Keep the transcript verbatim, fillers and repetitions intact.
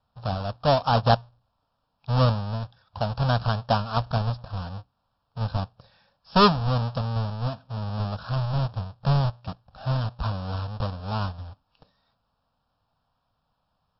แล้วก็อายัดเงินนะของธนาคารกลางอัฟกานิสถานนะครับซึ่งเงินจำนวนนี้มีมูลค่ามากถึง เก้าจุดห้า พันล้านดอลลาร์นะครับ